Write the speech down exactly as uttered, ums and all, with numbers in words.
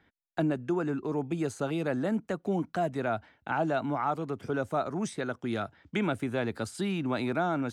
أن الدول الأوروبية الصغيرة لن تكون قادرة على معارضة حلفاء روسيا الأقوياء بما في ذلك الصين وإيران